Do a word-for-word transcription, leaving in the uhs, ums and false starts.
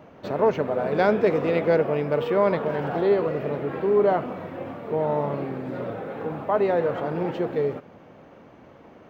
Desarrollo para adelante que tiene que ver con inversiones, con empleo, con infraestructura, con, con varios de los anuncios que